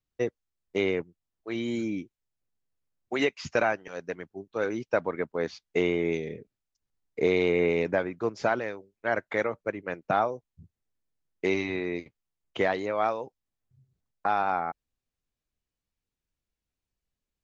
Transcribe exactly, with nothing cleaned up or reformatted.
eh, muy, muy extraño desde mi punto de vista, porque pues eh, eh, David González, un arquero experimentado, eh, que ha llevado a